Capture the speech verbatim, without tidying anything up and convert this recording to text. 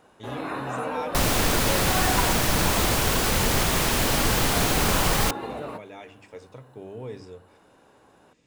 trabalhar, a gente faz outra coisa.